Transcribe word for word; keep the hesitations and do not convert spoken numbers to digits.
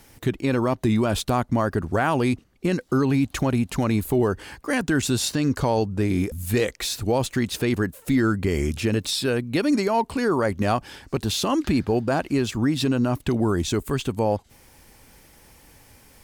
could interrupt the U S stock market rally in early twenty twenty-four. Grant, there's this thing called the V I X, Wall Street's favorite fear gauge, and it's uh, giving the all clear right now. But to some people, that is reason enough to worry. So first of all,